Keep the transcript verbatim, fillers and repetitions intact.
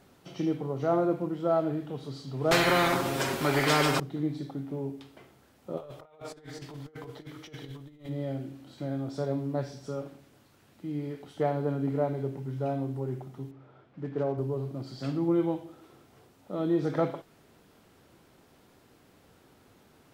че ние продължаваме да побеждаваме и то с добра игра. Надиграваме противници, които а, правят селекции по две, по три, по четири години. Ние сме на седем месеца и успяваме да надиграем и да побеждаваме отбори, които би трябвало да бъдат на съвсем друго ниво. А, ние за кратко